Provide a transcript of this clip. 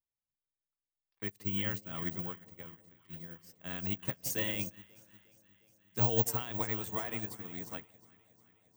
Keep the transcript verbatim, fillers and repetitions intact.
fifteen years now. We've been working together for fifteen years. And he kept saying the whole time when he was writing this movie, he's like,